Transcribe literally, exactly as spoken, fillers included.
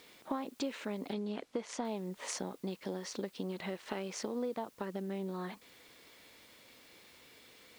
Quite different and yet the same, thought Nicholas, looking at her face all lit up by the moonlight.